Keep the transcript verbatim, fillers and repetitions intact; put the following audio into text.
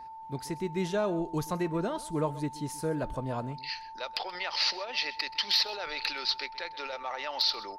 Donc c'était déjà au, au sein des Baudins ou alors vous étiez seul la première année? La première fois, j'étais tout seul avec le spectacle de la Maria en solo.